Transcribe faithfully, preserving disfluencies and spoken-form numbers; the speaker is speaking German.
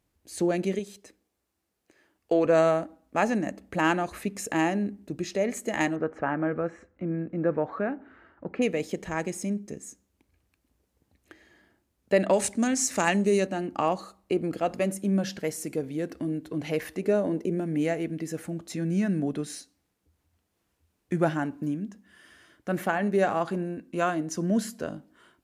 so ein Gericht. Oder, weiß ich nicht, plan auch fix ein, du bestellst dir ein oder zweimal was in, in der Woche. Okay, welche Tage sind es? Denn oftmals fallen wir ja dann auch, eben gerade wenn es immer stressiger wird und, und heftiger und immer mehr eben dieser Funktionieren-Modus überhand nimmt, dann fallen wir auch in, ja, in so Muster.